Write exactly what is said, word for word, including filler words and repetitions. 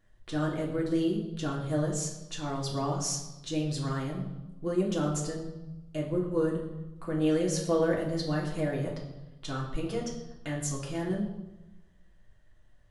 John Edward Lee, John Hillis, Charles Ross, James Ryan, William Johnston, Edward Wood, Cornelius Fuller and his wife Harriet, John Pinkett, Ansel Cannon,